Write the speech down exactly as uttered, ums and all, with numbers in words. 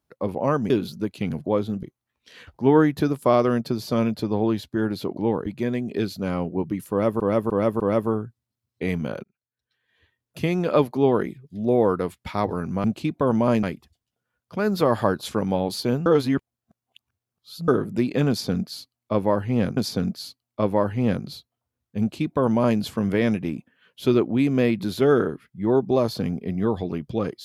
of armies is the King of was and be. Glory to the Father, and to the Son, and to the Holy Spirit is glory. Beginning is now, will be forever, forever, forever, forever. Amen. King of glory, Lord of power and might, keep our mind right. Cleanse our hearts from all sin. Serve the innocence of our hands, innocence of our hands, and keep our minds from vanity, so that we may deserve your blessing in your holy place.